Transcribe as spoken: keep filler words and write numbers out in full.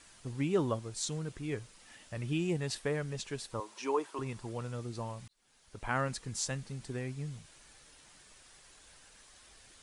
The real lover soon appeared, and he and his fair mistress fell joyfully into one another's arms, the parents consenting to their union.